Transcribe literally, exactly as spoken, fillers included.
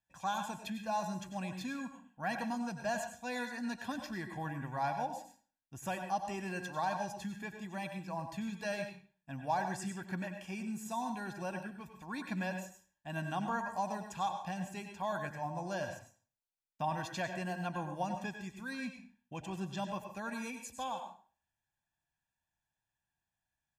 Class of two thousand twenty-two rank among the best players in the country according to Rivals. The site updated its Rivals two fifty rankings on Tuesday, and wide receiver commit Caden Saunders led a group of three commits and a number of other top Penn State targets on the list. Saunders checked in at number one fifty-three, which was a jump of thirty-eight spots.